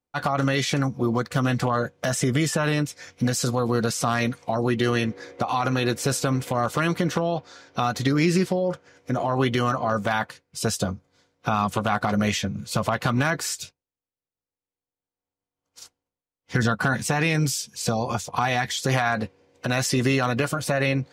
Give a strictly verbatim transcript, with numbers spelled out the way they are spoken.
Back automation, we would come into our S C V settings, and this is where we would assign, are we doing the automated system for our frame control uh, to do easy fold, and are we doing our vac system uh, for vac automation? So if I come next, here's our current settings. So if I actually had an S C V on a different setting,